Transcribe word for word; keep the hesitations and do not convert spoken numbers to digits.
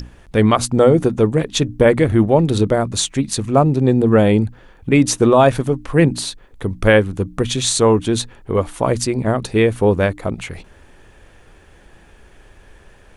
They must know that the wretched beggar who wanders about the streets of London in the rain leads the life of a prince compared with the British soldiers who are fighting out here for their country.